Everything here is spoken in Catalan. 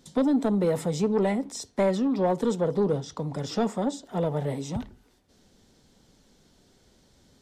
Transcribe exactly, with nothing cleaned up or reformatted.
Es poden també afegir bolets, pèsols o altres verdures, com carxofes, a la barreja.